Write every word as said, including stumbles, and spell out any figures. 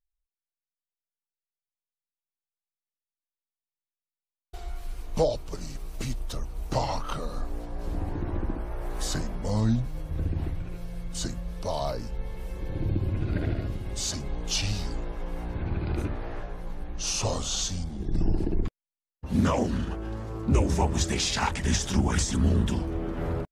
Pobre Peter Parker. Sem mãe, sem pai, sem tio, sozinho. Não, não vamos deixar que destrua esse mundo.